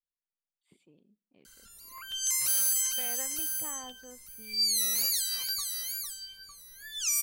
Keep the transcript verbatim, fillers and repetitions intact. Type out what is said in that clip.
Sí, eso sí. Pero en mi caso sí,